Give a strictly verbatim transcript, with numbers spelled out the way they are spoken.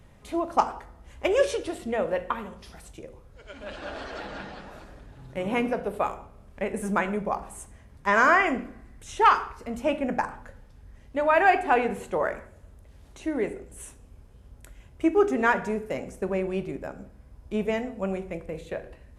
Two o'clock. And you should just know that I don't trust you. And he hangs up the phone. Right? This is my new boss. And I'm shocked and taken aback. Now, why do I tell you the story? Two reasons. People do not do things the way we do them, even when we think they should.